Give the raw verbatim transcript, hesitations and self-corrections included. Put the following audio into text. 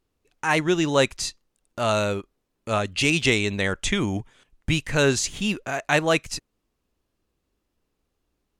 I really liked uh, uh, J J in there too, because he I, I liked